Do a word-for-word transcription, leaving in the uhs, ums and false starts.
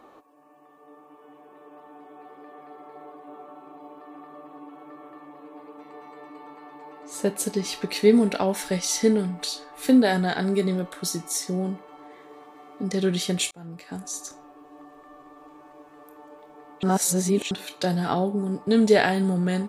Setze dich bequem und aufrecht hin und finde eine angenehme Position, in der du dich entspannen kannst. Lasse sie deine Augen und nimm dir einen Moment,